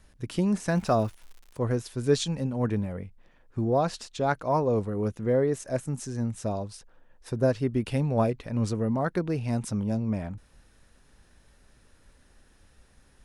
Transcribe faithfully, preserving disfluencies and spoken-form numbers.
The king sent off for his physician in ordinary, who washed Jack all over with various essences and salves, so that he became white and was a remarkably handsome young man.